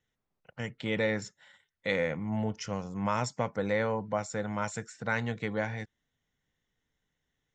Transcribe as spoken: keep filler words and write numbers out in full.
Requieres eh, muchos más papeleos, va a ser más extraño que viajes